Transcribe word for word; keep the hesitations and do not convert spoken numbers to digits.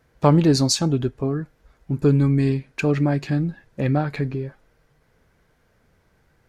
Parmi les anciens de DePaul, on peut nommer George Mikan et Mark Aguirre.